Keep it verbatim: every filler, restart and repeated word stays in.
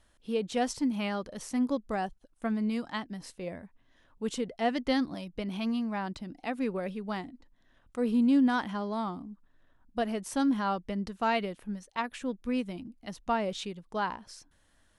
He had just inhaled a single breath from a new atmosphere, which had evidently been hanging round him everywhere he went, for he knew not how long, but had somehow been divided from his actual breathing as by a sheet of glass.